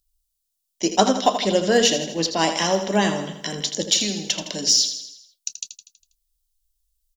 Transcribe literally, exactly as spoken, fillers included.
The other popular version was by Al Brown and the Tune Toppers.